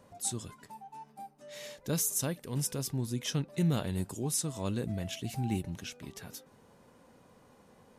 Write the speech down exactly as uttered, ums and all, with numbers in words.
zurück. Das zeigt uns, dass Musik schon immer eine große Rolle im menschlichen Leben gespielt hat.